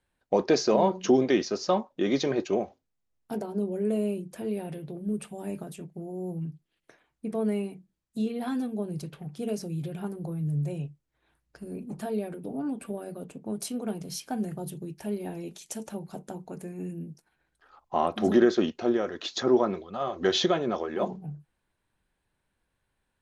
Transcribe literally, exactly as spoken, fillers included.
어땠어? 어, 좋은 데 있었어? 얘기 좀 해줘. 아, 나는 원래 이탈리아를 너무 좋아해가지고, 이번에 일하는 거는 이제 독일에서 일을 하는 거였는데, 그 이탈리아를 너무 좋아해가지고, 친구랑 이제 시간 내가지고 이탈리아에 기차 타고 갔다 왔거든. 아, 그래서, 독일에서 이탈리아를 기차로 가는구나. 몇 시간이나 걸려? 어,